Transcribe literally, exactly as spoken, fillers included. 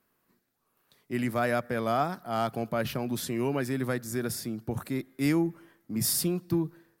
Ele vai apelar à compaixão do Senhor, mas ele vai dizer assim, porque eu me sinto